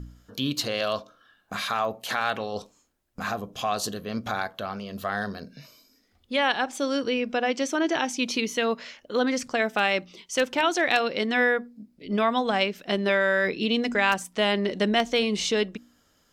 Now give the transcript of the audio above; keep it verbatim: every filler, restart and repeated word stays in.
detail how cattle have a positive impact on the environment. Yeah, absolutely. But I just wanted to ask you too. So let me just clarify. So if cows are out in their normal life and they're eating the grass, then the methane should be